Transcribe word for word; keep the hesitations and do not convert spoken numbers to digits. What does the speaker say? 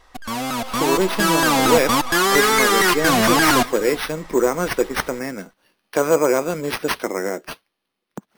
Cobreixen en el web els magazins on s'ofereixen programes d'aquesta mena, cada vegada més descarregats.